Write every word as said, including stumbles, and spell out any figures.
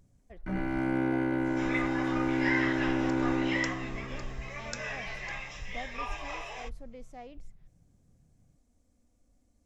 That distance also decides